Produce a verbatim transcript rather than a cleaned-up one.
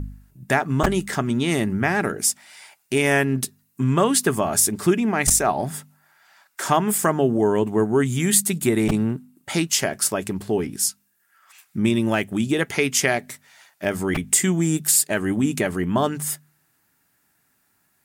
that money coming in matters. And most of us, including myself, come from a world where we're used to getting paychecks like employees, meaning like we get a paycheck every two weeks, every week, every month.